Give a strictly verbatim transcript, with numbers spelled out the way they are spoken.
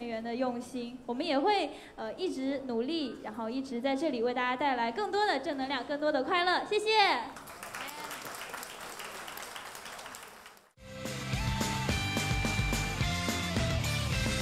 员的用心，我们也会呃一直努力，然后一直在这里为大家带来更多的正能量，更多的快乐。谢谢。